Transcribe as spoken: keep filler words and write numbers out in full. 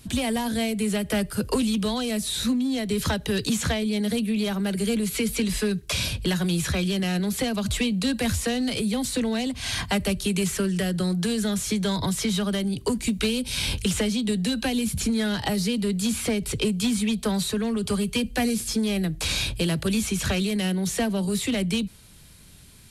appelé à l'arrêt des attaques au Liban et a soumis à des frappes israéliennes régulières malgré le cessez-le-feu. L'armée israélienne a annoncé avoir tué deux personnes ayant, selon elle, attaqué des soldats dans deux incidents en Cisjordanie occupée. Il s'agit de deux Palestiniens âgés de dix-sept et dix-huit ans, selon l'autorité palestinienne. Et la police israélienne a annoncé avoir reçu la dé